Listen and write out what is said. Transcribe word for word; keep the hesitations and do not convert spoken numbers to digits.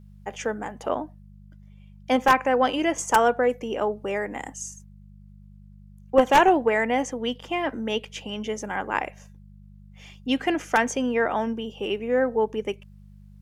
detrimental. In fact, I want you to celebrate the awareness. Without awareness, we can't make changes in our life. You confronting your own behavior will be the